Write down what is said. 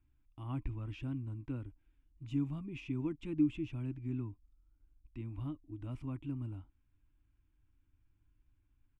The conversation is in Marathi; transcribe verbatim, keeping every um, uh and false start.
आठ वर्षांनंतर जेव्हा मी शेवटच्या दिवशी शाळेत गेलो तेव्हा उदास वाटलं मला.